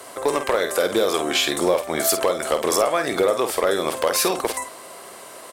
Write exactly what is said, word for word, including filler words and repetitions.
Законопроект, обязывающий глав муниципальных образований, городов, районов, поселков